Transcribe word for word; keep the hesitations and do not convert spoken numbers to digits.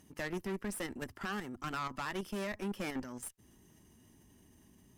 thirty-three percent with Prime on all body care and candles.